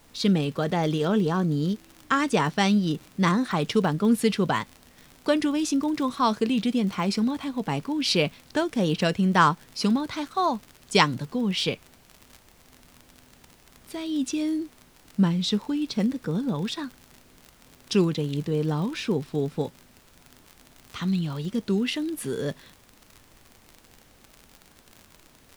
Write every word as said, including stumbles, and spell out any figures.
是美国的里欧里奥尼，阿甲翻译，南海出版公司出版。关注微信公众号和荔枝电台熊猫太后摆故事，都可以收听到熊猫太后讲的故事。在一间满是灰尘的阁楼上，住着一对老鼠夫妇。他们有一个独生子，